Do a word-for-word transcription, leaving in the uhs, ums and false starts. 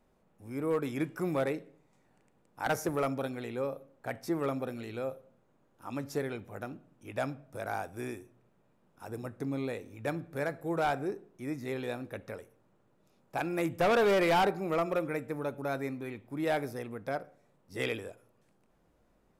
உயிரோடு இருக்கும் வரை அரசு விளம்பரங்களிலோ கட்சி விளம்பரங்களிலோ அமைச்சர்கள் படம் இடம் பெறாது. அது மட்டுமில்லை, இடம் பெறக்கூடாது. இது ஜெயலலிதாவின் கட்டளை. தன்னை தவிர வேறு யாருக்கும் விளம்பரம் கிடைத்து விடக்கூடாது என்பதில் குறியாக செயல்பட்டார் ஜெயலலிதா.